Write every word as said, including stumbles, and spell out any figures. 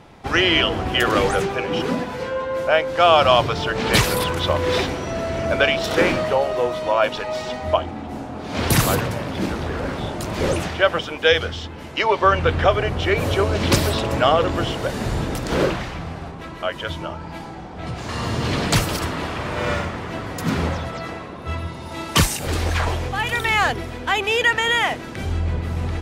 Real hero to finish it. Thank God Officer Jacobs was on the scene, and that he saved all those lives in spite of Spider-Man's interference. Jefferson Davis, you have earned the coveted J. Jonah Jameson nod of respect. I just nodded. Spider-Man! I need a minute!